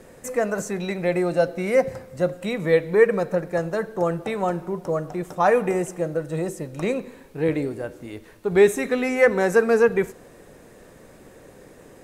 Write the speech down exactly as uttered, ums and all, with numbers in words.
इसके अंदर seedling ready हो जाती है, जबकि वेट बेड मेथड के अंदर इक्कीस टू पच्चीस डेज के अंदर जो है सीडलिंग रेडी हो जाती है। तो बेसिकली ये मेजर मेजर डिफ